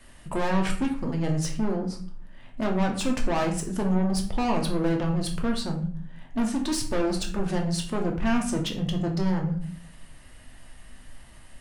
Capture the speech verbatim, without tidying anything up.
growled frequently at his heels, and once or twice its enormous paws were laid on his person, as if disposed to prevent his further passage into the den.